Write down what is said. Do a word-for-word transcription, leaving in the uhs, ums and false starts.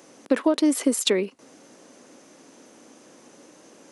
But what is history?